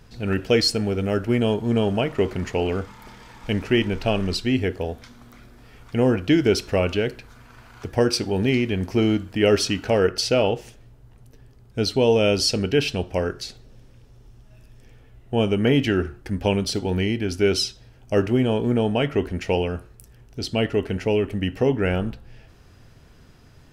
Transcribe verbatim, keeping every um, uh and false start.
and replace them with an Arduino Uno microcontroller and create an autonomous vehicle. In order to do this project, the parts it will need include the R C car itself, as well as some additional parts. One of the major components it will need is this Arduino Uno microcontroller. This microcontroller can be programmed